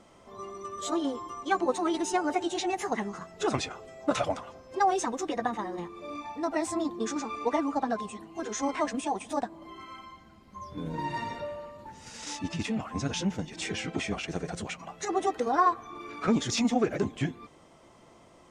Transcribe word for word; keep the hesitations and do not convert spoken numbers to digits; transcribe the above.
所以，要不我作为一个仙娥，在帝君身边伺候他如何？这怎么行？那太荒唐了。那我也想不出别的办法来了呀。那不然司命，你说说，我该如何帮到帝君？或者说他有什么需要我去做的？嗯，以帝君老人家的身份，也确实不需要谁再为他做什么了。这不就得了？可你是清修未来的女君，